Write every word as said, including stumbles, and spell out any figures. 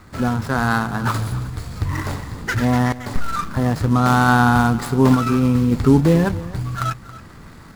lang sa ano. Kaya, kaya sa mga gusto ko maging YouTuber,